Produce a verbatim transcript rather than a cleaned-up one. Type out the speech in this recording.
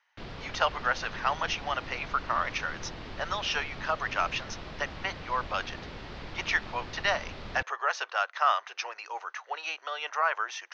You tell Progressive how much you want to pay for car insurance, and they'll show you coverage options that fit your budget. Get your quote today at Progressive dot com to join the over twenty-eight million drivers who